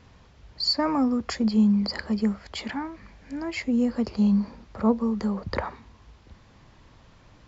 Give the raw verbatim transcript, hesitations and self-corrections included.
самый лучший день заходил вчера ночью ехать лень пробыл до утра